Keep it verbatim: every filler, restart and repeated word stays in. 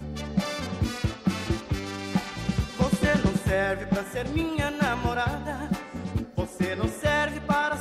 Você não serve pra ser minha namorada. Você não serve para